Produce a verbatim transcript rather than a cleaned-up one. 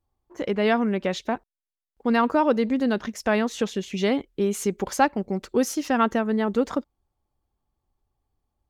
Et d'ailleurs, on ne le cache pas. On est encore au début de notre expérience sur ce sujet et c'est pour ça qu'on compte aussi faire intervenir d'autres